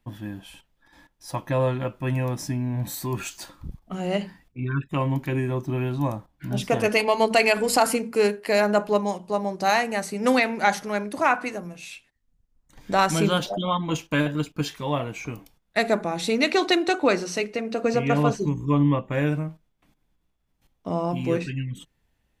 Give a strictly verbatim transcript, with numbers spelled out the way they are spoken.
vez. Só que ela apanhou assim um susto Ah, é? e acho que ela não quer ir outra vez lá. Não Acho que até sei. tem uma montanha russa assim que, que anda pela, mon- pela montanha, assim. Não é, acho que não é muito rápida, mas dá Mas assim. acho que tem lá umas pedras para escalar, acho eu. É capaz. Sim, daquilo tem muita coisa. Sei que tem muita coisa E para ela fazer. escorregou numa pedra Oh, e pois. apanhou um susto.